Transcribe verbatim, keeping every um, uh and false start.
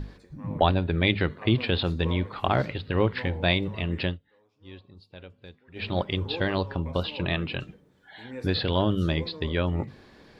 One of the major features of the new car is the rotary vane engine used instead of the traditional internal combustion engine. This alone makes the young